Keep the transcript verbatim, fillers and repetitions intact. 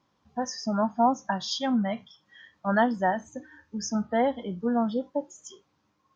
Il passe son enfance à Schirmeck, en Alsace, où son père est boulanger-pâtissier.